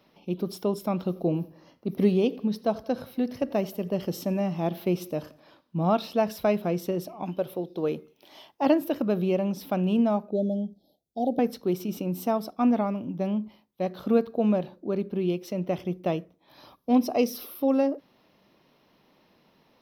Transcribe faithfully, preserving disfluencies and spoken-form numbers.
het tot stilstand gekom. Die projek moes tagtig vloedgeteisterde gesinne hervestig, maar slegs vyf huise is amper voltooi. Ernstige beweringe van nie nakoming, arbeidskwessies en selfs aanranding wek groot kommer oor die projek se integriteit. Ons eis volle